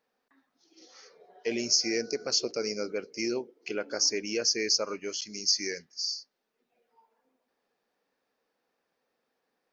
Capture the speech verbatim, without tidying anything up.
El incidente pasó tan inadvertido que la cacería se desarrolló sin incidentes.